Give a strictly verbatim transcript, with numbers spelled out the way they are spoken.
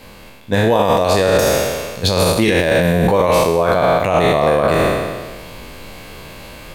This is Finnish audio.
ne huomaat asiat ja sellaiset virheet korostuu aika radikaalillakin